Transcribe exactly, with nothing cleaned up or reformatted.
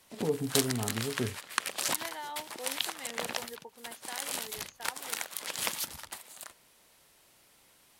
Eu não tô fazendo nada, e você? Legal, hoje também. Eu vou dormir um pouco mais tarde, mas hoje é sábado.